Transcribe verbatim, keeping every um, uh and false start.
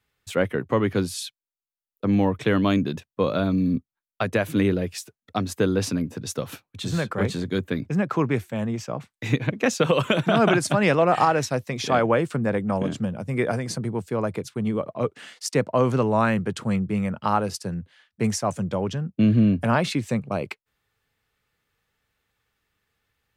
this record, probably because I'm more clear-minded, but um, I definitely like, st- I'm still listening to the stuff, which Isn't is, it great? Which is a good thing. Isn't it cool to be a fan of yourself? I guess so. No, but it's funny. A lot of artists, I think, shy yeah. away from that acknowledgement. Yeah. I think I think some people feel like it's when you step over the line between being an artist and being self-indulgent. Mm-hmm. And I actually think like,